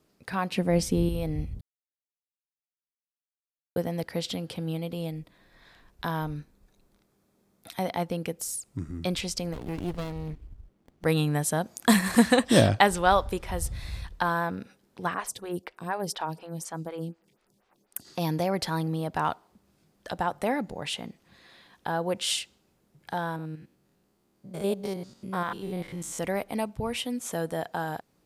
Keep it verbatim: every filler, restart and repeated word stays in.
controversy and within the Christian community, and um, I, I think it's mm-hmm. interesting that you're even bringing this up yeah. as well, because um, last week I was talking with somebody, and they were telling me about about their abortion, uh, which um, they did not even consider it an abortion. So the uh,